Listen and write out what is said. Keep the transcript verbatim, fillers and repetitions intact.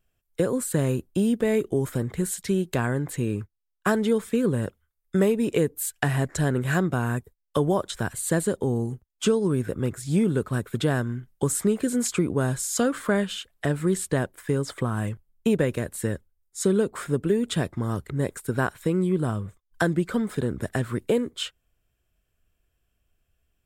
It'll say eBay Authenticity Guarantee. And you'll feel it. Maybe it's a head-turning handbag, a watch that says it all, jewelry that makes you look like the gem, or sneakers and streetwear so fresh, every step feels fly. eBay gets it. So look for the blue check mark next to that thing you love, and be confident that every inch,